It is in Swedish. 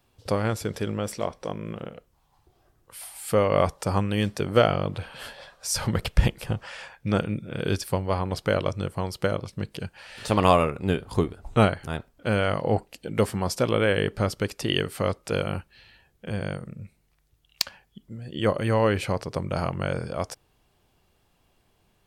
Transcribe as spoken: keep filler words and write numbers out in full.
ta hänsyn till med Zlatan, för att han är ju inte värd så mycket pengar utifrån vad han har spelat nu, för han har spelat mycket. Som man har nu, sju. Nej. Nej. Eh, och då får man ställa det i perspektiv, för att eh, eh, jag, jag har ju tjatat om det här med att